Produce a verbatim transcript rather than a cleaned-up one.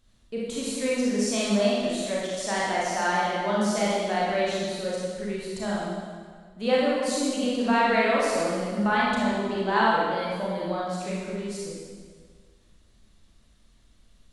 If two strings of the same length are stretched side by side and one set in vibration so as to produce tone, the other will soon begin to vibrate also, and the combined tone will be louder than if only one string produced it.